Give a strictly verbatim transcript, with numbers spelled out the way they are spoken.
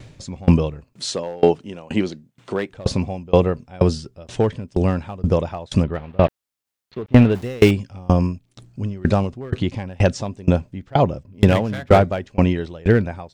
custom home builder. So, you know, he was a great custom home builder. I was uh, fortunate to learn how to build a house from the ground up. So at the end of the day, um, when you were done with work, you kind of had something to be proud of, you know, exactly. And you drive by twenty years later and the house